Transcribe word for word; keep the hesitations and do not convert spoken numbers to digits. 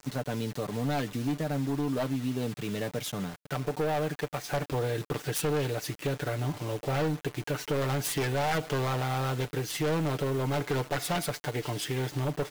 tratamiento hormonal. Judith Aramburu lo ha vivido en primera persona. Tampoco va a haber que pasar por el proceso de la psiquiatra, ¿no? Con lo cual te quitas toda la ansiedad, toda la depresión o todo lo mal que lo pasas hasta que consigues, ¿no? Por